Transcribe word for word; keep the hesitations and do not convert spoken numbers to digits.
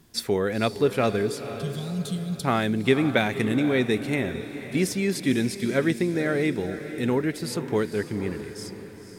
for and uplift others, to volunteering time and giving back in any way they can, V C U students do everything they are able in order to support their communities.